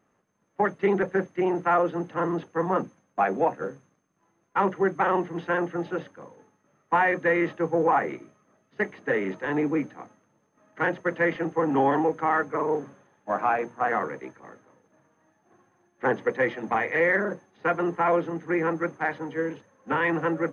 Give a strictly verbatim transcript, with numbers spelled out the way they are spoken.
fourteen to fifteen thousand tons per month by water, outward bound from San Francisco, five days to Hawaii, six days to Eniwetok. Transportation for normal cargo or high priority cargo. Transportation by air, seven thousand three hundred passengers, nine hundred